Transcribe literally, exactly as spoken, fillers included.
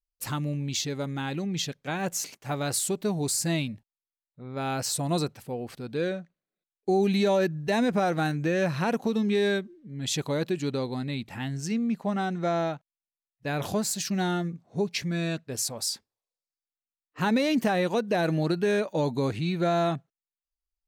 تموم میشه و معلوم میشه قتل توسط حسین و ساناز اتفاق افتاده، اولیاء دم پرونده هر کدوم یه شکایت جداگانه‌ای تنظیم میکنن و درخواستشون هم حکم قصاص. همه این تحقیقات در مورد آگاهی و